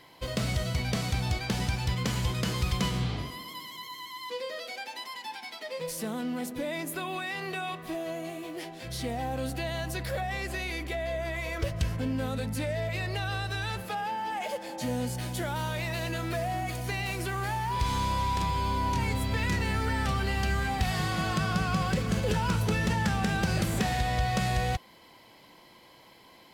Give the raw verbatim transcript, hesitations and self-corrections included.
Sunrise paints the window pane, shadows dance a crazy game. Another day, another fight, just trying to make things right. Spinning round and round, lost without a sound.